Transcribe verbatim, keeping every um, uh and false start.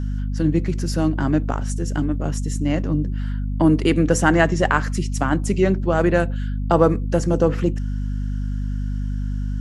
sondern wirklich zu sagen, einmal passt es, einmal passt es nicht. Und, und eben, da sind ja auch diese achtzig zwanzig irgendwo auch wieder, aber dass man da vielleicht